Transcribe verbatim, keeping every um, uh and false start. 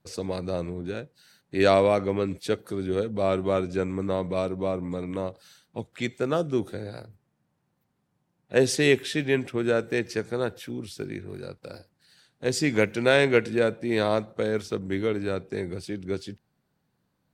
समाधान हो जाए। ये आवागमन चक्र जो है, बार बार जन्मना, बार बार मरना, और कितना दुख है यार। ऐसे एक्सीडेंट हो जाते हैं, चकनाचूर शरीर हो जाता है, ऐसी घटनाएं घट जाती हैं, हाथ पैर सब बिगड़ जाते हैं, घसीट घसीट